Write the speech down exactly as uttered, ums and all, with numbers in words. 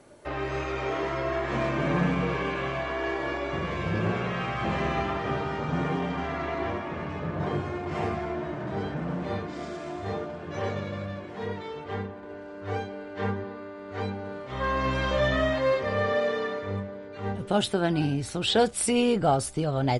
Poštovani slušalci, gosti ovo nedelje